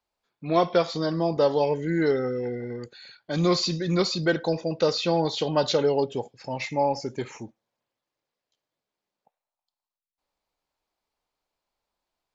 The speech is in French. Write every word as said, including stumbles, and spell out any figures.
Moi, personnellement, d'avoir vu euh, un aussi, une aussi belle confrontation sur match aller-retour. Franchement, c'était fou.